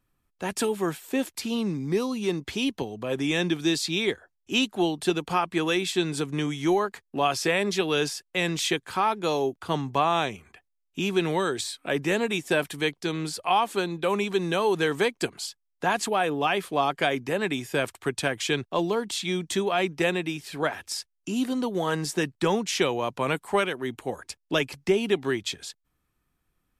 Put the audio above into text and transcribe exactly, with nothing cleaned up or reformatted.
That's over fifteen million people by the end of this year, equal to the populations of New York, Los Angeles, and Chicago combined. Even worse, identity theft victims often don't even know they're victims. That's why LifeLock Identity Theft Protection alerts you to identity threats, even the ones that don't show up on a credit report, like data breaches,